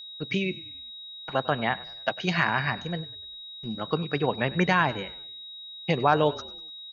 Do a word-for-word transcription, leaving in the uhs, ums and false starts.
คือพี่แล้วตอนเนี้ยแต่พี่หาอาหารที่มันอืมเราก็มีประโยชน์ไม่ไม่ได้เลยเห็นว่าโลก